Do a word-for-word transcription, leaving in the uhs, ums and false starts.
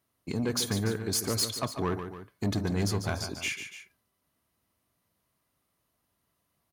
The index finger is thrust upward into the nasal passage.